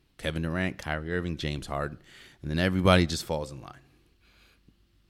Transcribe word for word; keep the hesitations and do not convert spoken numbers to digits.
Kevin Durant, Kyrie Irving, James Harden. And then everybody just falls in line.